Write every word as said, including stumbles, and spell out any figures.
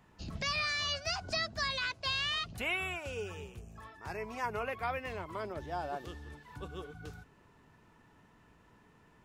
¿Pero es de chocolate? ¡Sí! Madre mía, no le caben en las manos ya, Dani.